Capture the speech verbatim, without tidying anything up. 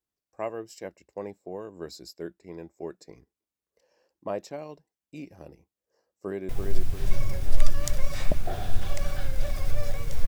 Proverbs chapter twenty-four, verses thirteen and fourteen. My child, eat honey, for it is for it is for it is